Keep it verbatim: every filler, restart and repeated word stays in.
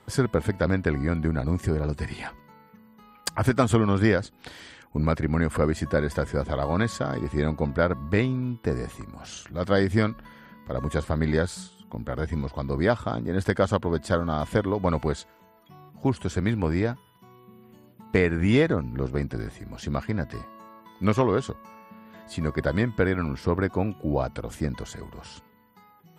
ser perfectamente el guión de un anuncio de la lotería. Hace tan solo unos días, un matrimonio fue a visitar esta ciudad aragonesa y decidieron comprar veinte décimos. La tradición, para muchas familias, comprar décimos cuando viajan, y en este caso aprovecharon a hacerlo. Bueno, pues justo ese mismo día perdieron los veinte décimos, imagínate. No solo eso, sino que también perdieron un sobre con cuatrocientos euros.